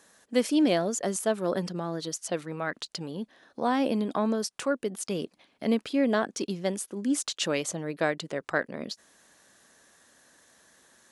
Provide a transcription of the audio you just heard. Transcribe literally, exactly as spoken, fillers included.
The females, as several entomologists have remarked to me, lie in an almost torpid state, and appear not to evince the least choice in regard to their partners.